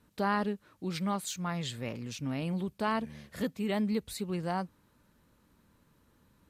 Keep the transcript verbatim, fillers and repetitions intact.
enlutar os nossos mais velhos, não é? Enlutar, retirando-lhe a possibilidade